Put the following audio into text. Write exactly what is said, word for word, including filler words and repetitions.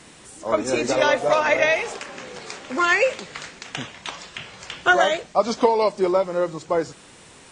from oh, yeah, T G I Fridays, right? All right. I'll just call off the eleven herbs and spices.